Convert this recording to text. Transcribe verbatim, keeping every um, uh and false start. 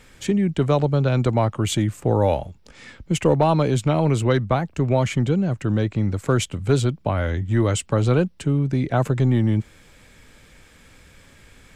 continued development and democracy for all. Mister Obama is now on his way back to Washington after making the first visit by a U S president to the African Union.